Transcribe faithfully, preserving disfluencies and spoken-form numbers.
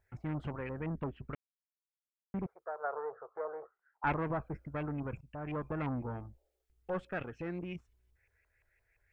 sobre el evento y su visitar las redes sociales arroba Festival Universitario del Hongo. Oscar Reséndiz,